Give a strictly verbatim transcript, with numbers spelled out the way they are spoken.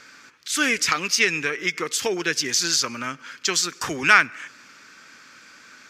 最常见的一个错误的解释是什么呢？就是苦难